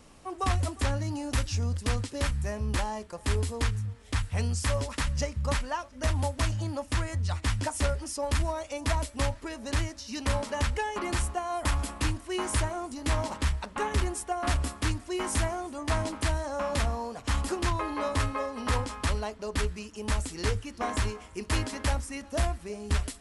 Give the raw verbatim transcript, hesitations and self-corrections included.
Boy, I'm telling you the truth will pick them like a fruit. And so Jacob locked them away in the fridge, cause certain soul boy ain't got no privilege. You know that guiding star, king for your sound, you know. A guiding star, king for your sound around town. Come on, no, no, no. Unlike double B, he must select it wisely. In keep it topsy-turvy.